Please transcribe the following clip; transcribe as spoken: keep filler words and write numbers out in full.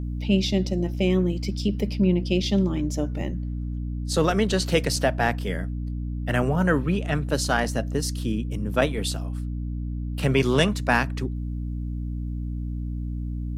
patient and the family to keep the communication lines open. So let me just take a step back here, and I want to re-emphasize that this key, invite yourself, can be linked back to